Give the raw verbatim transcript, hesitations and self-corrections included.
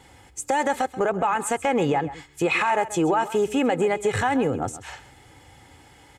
استهدفت مربعا سكنيا في حارة وافي في مدينة خان يونس.